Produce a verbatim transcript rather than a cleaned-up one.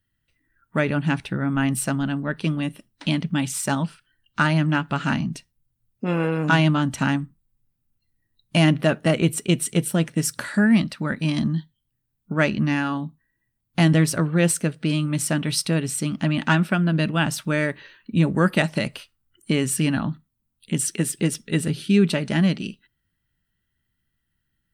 where I don't have to remind someone I'm working with and myself, I am not behind. Mm. I am on time. And that, that it's, it's, it's like this current we're in right now. And there's a risk of being misunderstood as seeing, I mean, I'm from the Midwest where, you know, work ethic is, you know, is, is, is, is a huge identity.